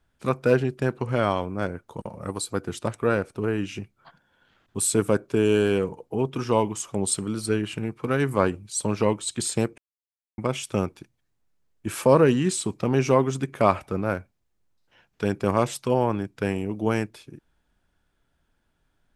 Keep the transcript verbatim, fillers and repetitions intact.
estratégia em tempo real, né? Co- Aí você vai ter StarCraft, o Age, você vai ter outros jogos como Civilization e por aí vai. São jogos que sempre tem bastante. E fora isso, também jogos de carta, né? Tem, tem o Hearthstone, tem o Gwent.